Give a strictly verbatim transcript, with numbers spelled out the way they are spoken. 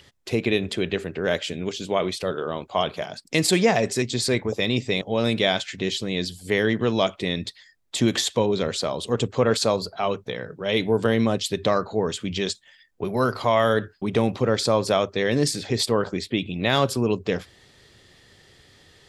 take it into a different direction, which is why we started our own podcast. And so, yeah, it's, it's just like with anything, oil and gas traditionally is very reluctant to expose ourselves or to put ourselves out there, right? We're very much the dark horse. We just, we work hard. We don't put ourselves out there. And this is historically speaking. Now it's a little different.